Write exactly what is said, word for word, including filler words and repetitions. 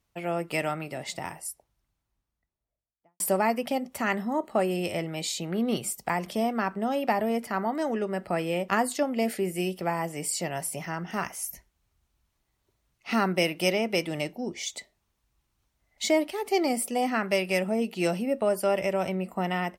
را گرامی داشته است. دستاوردی که تنها پایه علم شیمی نیست، بلکه مبنایی برای تمام علوم پایه از جمله فیزیک و زیست شناسی هم هست. همبرگر بدون گوشت. شرکت نسله همبرگرهای گیاهی به بازار ارائه می کند